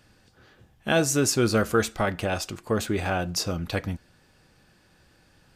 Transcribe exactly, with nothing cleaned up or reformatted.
As this was our first podcast, of course we had some technical